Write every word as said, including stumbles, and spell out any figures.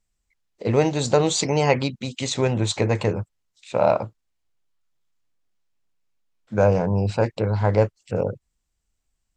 الويندوز ده نص جنيه هجيب بيه كيس ويندوز كده كده. ف ده يعني فاكر حاجات.